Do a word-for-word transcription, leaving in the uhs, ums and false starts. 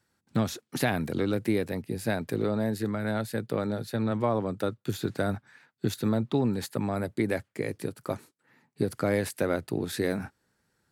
No sääntelyllä tietenkin. Sääntely on ensimmäinen asia. Toinen on sellainen valvonta, että pystytään pystymään tunnistamaan ne pidäkkeet, jotka, jotka estävät uusien